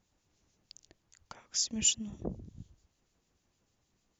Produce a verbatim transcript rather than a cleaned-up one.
как смешно